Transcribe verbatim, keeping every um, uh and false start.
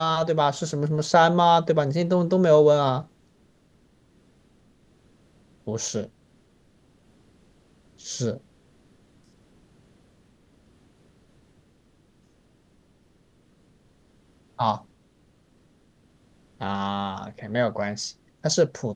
啊，对吧？是什么什么山吗？对吧？你这些都都没有问啊。不是，是啊啊，OK，没有关系，它是普